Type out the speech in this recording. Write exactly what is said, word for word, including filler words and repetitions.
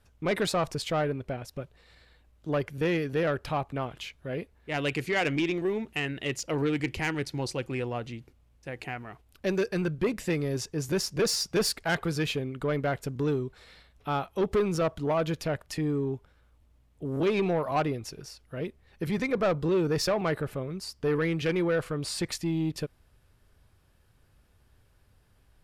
Microsoft has tried in the past, but like they they are top notch, right? Yeah, like if you're at a meeting room and it's a really good camera, it's most likely a Logitech camera. And the and the big thing is is this this this acquisition, going back to Blue, uh, opens up Logitech to way more audiences, right? If you think about Blue, they sell microphones. They range anywhere from sixty to